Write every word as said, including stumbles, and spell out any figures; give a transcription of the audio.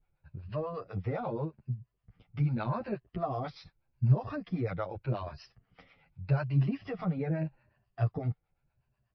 wil wel die nadruk plaas, nog een keer daarop plaas, dat die liefde van die Here 'n kom